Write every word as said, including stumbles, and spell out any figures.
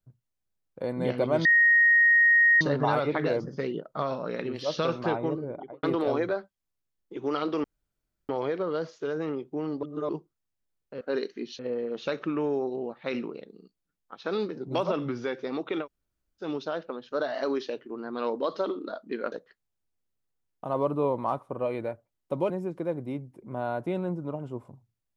لان يعني كمان مش شايف انها بقت حاجه المعايير اساسيه. اه يعني مش بالظبط شرط يكون المعايير يكون عنده عالية قوي. موهبه، يكون عنده موهبه بس لازم يكون برضه فارق في ش- شكله حلو يعني. عشان البطل بالظبط. بالذات يعني ممكن لو مساعد فمش فارق قوي شكله، انما لو بطل لا بيبقى شكله. انا برضو معاك في الرأي ده. طب هو نزل كده جديد، ما تيجي ننزل نروح نشوفه؟